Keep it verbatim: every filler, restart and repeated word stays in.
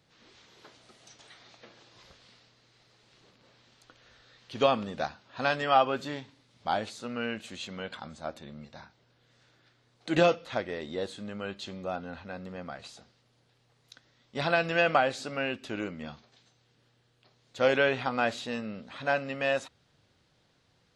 기도합니다. 하나님 아버지, 말씀을 주심을 감사드립니다. 뚜렷하게 예수님을 증거하는 하나님의 말씀, 이 하나님의 말씀을 들으며 저희를 향하신 하나님의